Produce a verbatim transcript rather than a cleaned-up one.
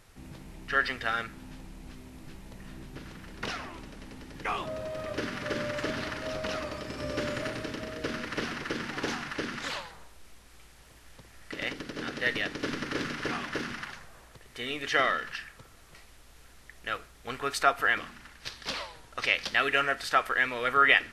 Charging time. Go! Okay, not dead yet. Go. Continuing the charge. No, one quick stop for ammo. Okay, now we don't have to stop for ammo ever again.